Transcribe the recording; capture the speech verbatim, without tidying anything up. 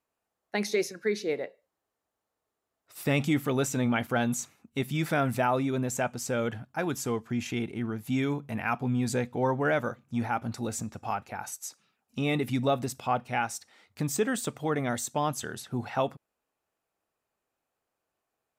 Thanks, Jason. Appreciate it. Thank you for listening, my friends. If you found value in this episode, I would so appreciate a review in Apple Music or wherever you happen to listen to podcasts. And if you love this podcast, consider supporting our sponsors who help